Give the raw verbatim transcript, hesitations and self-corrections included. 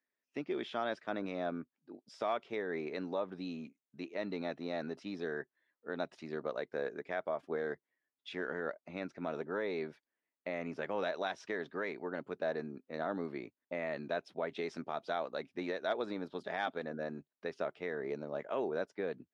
I think it was Sean S. Cunningham saw Carrie and loved the the ending at the end, the teaser, or not the teaser, but like the, the cap off where she, her hands come out of the grave. And he's like, oh, that last scare is great. We're going to put that in, in our movie. And that's why Jason pops out. Like the, that wasn't even supposed to happen. And then they saw Carrie and they're like, oh, that's good.